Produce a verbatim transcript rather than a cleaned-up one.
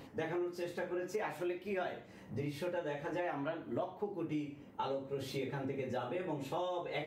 দেখানোর চেষ্টা করেছি আসলে কি হয়, দৃশ্যটা দেখা যায় আমরা লক্ষ কোটি আলোক রশ্মি এখান থেকে যাবে এবং সব